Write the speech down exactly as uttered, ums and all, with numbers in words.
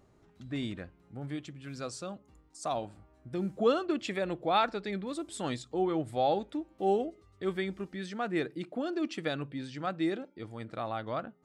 Vamos ver o tipo de utilização. Salvo. Então, quando eu estiver no quarto, eu tenho duas opções. Ou eu volto, ou eu venho para o piso de madeira. E quando eu estiver no piso de madeira, eu vou entrar lá agora.